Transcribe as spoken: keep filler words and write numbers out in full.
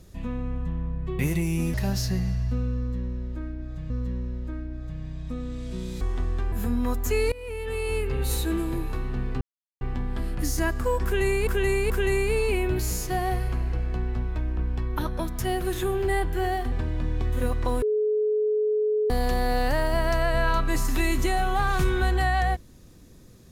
Περίκασε v motýlím snu, zakuklím se a otevřu nebe pro oči, abys viděla mne.